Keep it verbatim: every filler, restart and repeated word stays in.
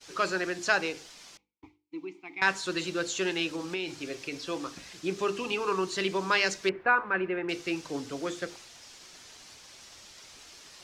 cosa ne pensate di questa cazzo di situazione nei commenti, perché insomma gli infortuni uno non se li può mai aspettare, ma li deve mettere in conto. Questo è